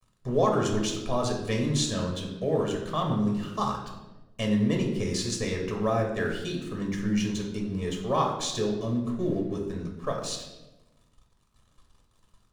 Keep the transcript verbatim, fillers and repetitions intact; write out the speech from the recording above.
Waters which deposit vein stones and ores are commonly hot, and in many cases they have derived their heat from intrusions of igneous rock still uncooled within the crust.